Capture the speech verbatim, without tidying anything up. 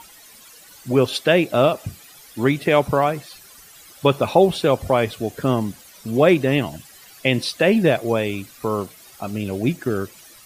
will stay up retail price, but the wholesale price will come way down and stay that way for, I mean, a week or